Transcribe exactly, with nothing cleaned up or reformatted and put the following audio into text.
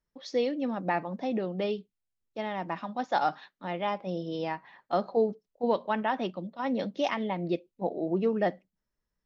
Chút xíu nhưng mà bà vẫn thấy đường đi, cho nên là bà không có sợ. Ngoài ra thì à, ở khu khu vực quanh đó thì cũng có những cái anh làm dịch vụ du lịch,